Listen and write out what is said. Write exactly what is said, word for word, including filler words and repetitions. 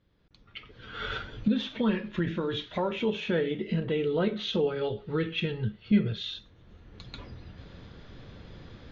This plant prefers partial shade and a light soil rich in humus.